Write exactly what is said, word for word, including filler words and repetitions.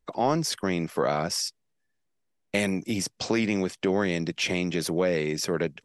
on screen for us, and he's pleading with Dorian to change his ways or to